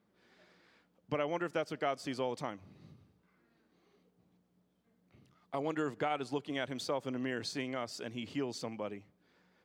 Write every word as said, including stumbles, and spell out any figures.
But I wonder if that's what God sees all the time. I wonder if God is looking at himself in a mirror, seeing us, and he heals somebody